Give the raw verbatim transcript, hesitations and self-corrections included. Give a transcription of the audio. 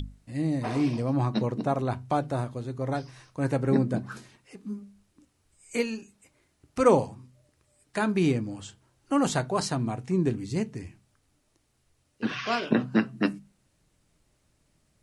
Eh, ahí le vamos a cortar las patas a José Corral con esta pregunta. El PRO, Cambiemos, ¿no lo sacó a San Martín del billete?